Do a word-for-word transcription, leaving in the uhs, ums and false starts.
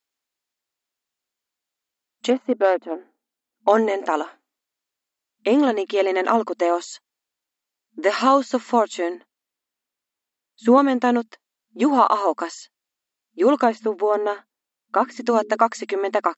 Jessie Burton, Onnen talo. Englanninkielinen alkuteos The House of Fortune. Suomentanut Juha Ahokas. Julkaistu vuonna kaksituhattakaksikymmentäkaksi.